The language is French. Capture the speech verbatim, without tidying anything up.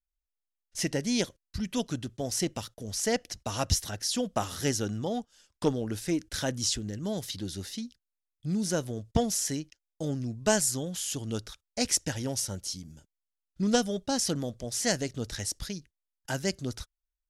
C'est-à-dire, plutôt que de penser par concept, par abstraction, par raisonnement, comme on le fait traditionnellement en philosophie, nous avons pensé en nous basant sur notre expérience intime. Nous n'avons pas seulement pensé avec notre esprit, avec notre